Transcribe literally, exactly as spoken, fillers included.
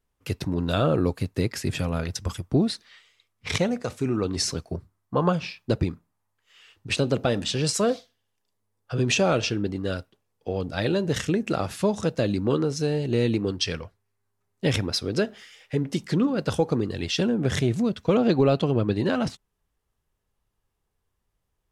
כתמונה, לא כטקסט, אי אפשר להריץ בחיפוש, חלק אפילו לא נסרקו, ממש דפים. בשנת אלפיים ושש עשרה, הממשל של מדינת רוד איילנד החליט להפוך את הלימון הזה ללימונצ'לו. איך הם עשו את זה? הם תיקנו את החוק המנהלי שלהם וחייבו את כל הרגולטורים במדינה לעשות